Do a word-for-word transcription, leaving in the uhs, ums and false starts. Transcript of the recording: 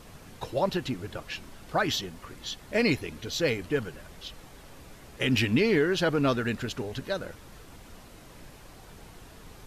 Quantity reduction, price increase, anything to save dividends. Engineers have another interest altogether.